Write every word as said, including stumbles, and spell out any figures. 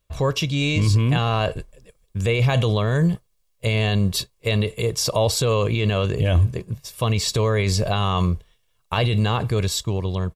Portuguese, mm-hmm. uh, they had to learn. And and it's also, you know, yeah. the, the funny stories. Um, I did not go to school to learn